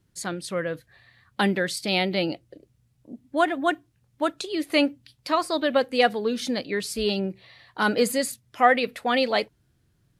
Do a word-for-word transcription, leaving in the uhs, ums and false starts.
some sort of understanding. What what what do you think? Tell us a little bit about the evolution that you're seeing. Um, is this Party of twenty like